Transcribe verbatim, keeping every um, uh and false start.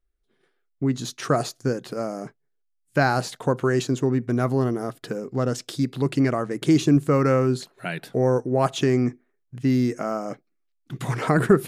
we just trust that uh, vast corporations will be benevolent enough to let us keep looking at our vacation photos, right, or watching the uh, pornography